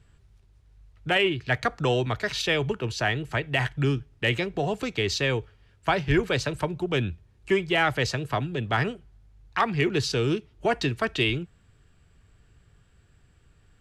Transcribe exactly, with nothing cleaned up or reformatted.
Đây là cấp độ mà các sale bất động sản phải đạt được để gắn bó với nghề sale, phải hiểu về sản phẩm của mình, chuyên gia về sản phẩm mình bán, am hiểu lịch sử, quá trình phát triển,